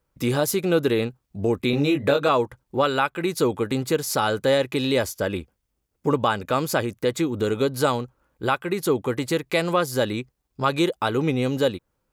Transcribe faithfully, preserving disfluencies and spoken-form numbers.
इतिहासीक नदरेन बोटींनी डग आउट वा लांकडी चौकटींचेर साल तयार केल्ली आसताली, पूण बांदकाम साहित्याची उदरगत जावन लांकडी चौकटीचेर कॅनव्हास जाली, मागीर आल्युमिनियम जाली.